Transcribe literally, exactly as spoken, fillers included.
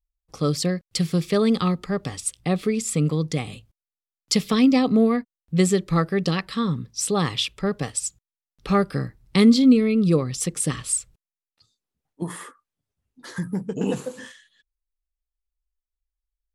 closer to fulfilling our purpose every single day. To find out more, visit parker.com slash purpose. Parker, engineering your success. Oof. Oof.